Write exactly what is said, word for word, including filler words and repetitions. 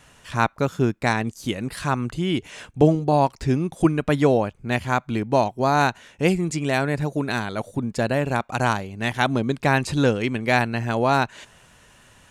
ครับก็คือการเขียนคำที่บ่งบอกถึงคุณประโยชน์นะครับหรือบอกว่าเอ๊ะจริงๆแล้วเนี่ยถ้าคุณอ่านแล้วคุณจะได้รับอะไรนะครับเหมือนเป็นการเฉลยเหมือนกันนะฮะว่า